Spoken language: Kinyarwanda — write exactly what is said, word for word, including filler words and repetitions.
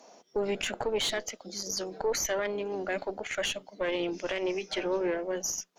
ubica uko ubishatse kugeza ubwo usaba n'inkunga yo kugufasha kubarimbura ntibigire uwo bibabaza